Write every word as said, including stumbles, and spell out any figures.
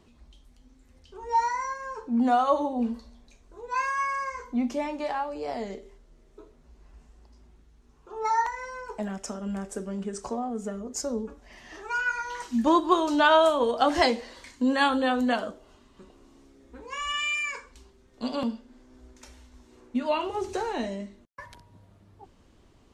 No. You can't get out yet. And I told him not to bring his claws out, too. Boo-boo, no. Okay. No, no, no. Mm-mm. You almost done.